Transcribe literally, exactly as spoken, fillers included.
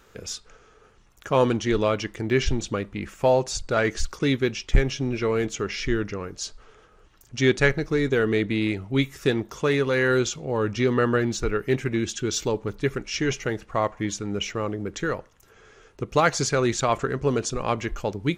Yes. Common geologic conditions might be faults, dikes, cleavage, tension joints, or shear joints. Geotechnically, there may be weak, thin clay layers or geomembranes that are introduced to a slope with different shear strength properties than the surrounding material. The Plaxis L E software implements an object called weak